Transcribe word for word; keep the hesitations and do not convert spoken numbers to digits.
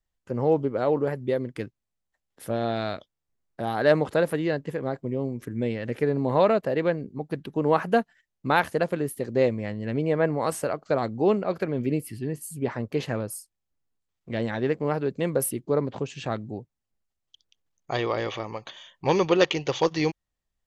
كان هو بيبقى اول واحد بيعمل كده. ف العقلية المختلفة دي أنا أتفق معاك مليون في المية، لكن المهارة تقريبا ممكن تكون واحدة مع اختلاف الاستخدام. يعني لامين يامال مؤثر أكتر على الجون أكتر من فينيسيوس. فينيسيوس بيحنكشها بس، يعني عادلك من واحد واتنين بس الكورة ما تخشش على الجون. ايوه ايوه فاهمك. المهم بقول لك انت فاضي يوم